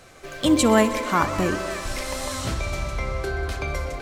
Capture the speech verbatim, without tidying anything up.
Enjoy Heartbeat.